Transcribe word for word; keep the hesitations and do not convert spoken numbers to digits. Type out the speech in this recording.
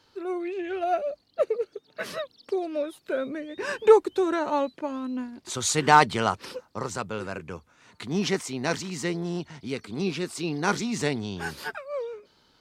Sloužila. Pomozte mi, doktore Alpáne. Co se dá dělat, Rosa Belverdo? Knížecí nařízení je knížecí nařízení.